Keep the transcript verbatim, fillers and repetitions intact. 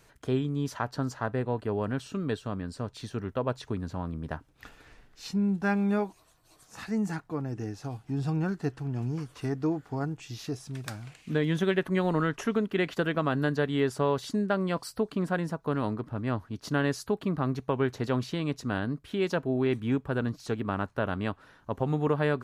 개인이 사천사백억여 원을 순매수하면서 지수를 떠받치고 있는 상황입니다. 신당역 살인 사건에 대해서 윤석열 대통령이 제도 보완 지시했습니다. 네, 윤석열 대통령은 오늘 출근길에 기자들과 만난 자리에서 신당역 스토킹 살인 사건을 언급하며 이 지난해 스토킹 방지법을 제정 시행했지만 피해자 보호에 미흡하다는 지적이 많았다라며 법무부로 하여금